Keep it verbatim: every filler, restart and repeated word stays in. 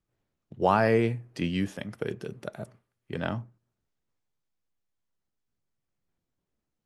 Why do you think they did that? You know?